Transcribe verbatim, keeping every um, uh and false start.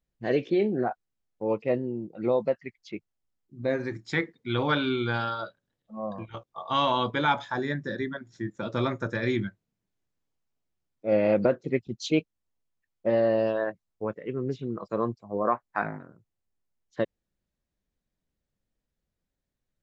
هاري كين لا، هو كان اللي هو باتريك تشيك. باتريك تشيك اللي هو ال اه. ال- اه اه بيلعب حاليا تقريبا في في اتلانتا تقريبا. آه، باتريك تشيك. آه هو تقريبا مشي من اتلانتا، هو راح آه